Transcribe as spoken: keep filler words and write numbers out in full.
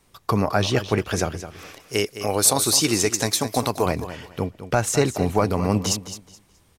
comment agir pour les préserver. Et on recense aussi les extinctions contemporaines, donc pas celles qu'on voit dans le monde distant.